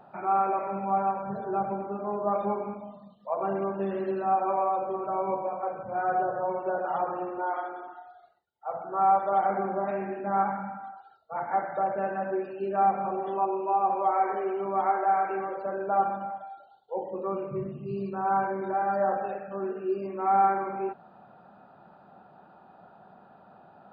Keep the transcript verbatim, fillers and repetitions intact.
أعمالكم ويغفر لكم ذنوبكم ومن يطع الله ورسوله فقد فاز فوزا عظيما. أما بعد فإن محبة نبينا صلى الله عليه وعلى آله وسلم ركن في الإيمان لا يصح الإيمان به